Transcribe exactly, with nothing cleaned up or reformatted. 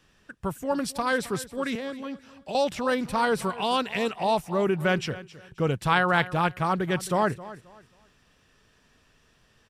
Performance tires for sporty handling, all-terrain tires for on- and off-road adventure. Go to Tire Rack dot com to get started.